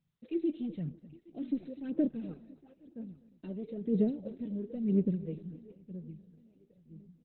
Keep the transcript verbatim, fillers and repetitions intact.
किसी खींचा और सुसुमाकर कहा, आगे चलते जाओ और फिर मुड़कर मेरी तरफ देखना।